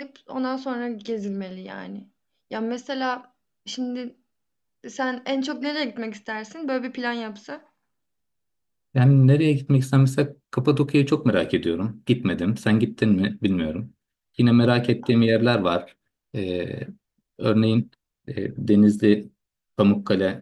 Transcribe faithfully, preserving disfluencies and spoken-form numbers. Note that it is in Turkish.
Ondan sonra gezilmeli yani. Ya mesela şimdi sen en çok nereye gitmek istersin? Böyle bir plan yapsa. Yani nereye gitmek istersen mesela Kapadokya'yı çok merak ediyorum. Gitmedim. Sen gittin mi bilmiyorum. Yine merak ettiğim yerler var. Ee, örneğin e, Denizli, Pamukkale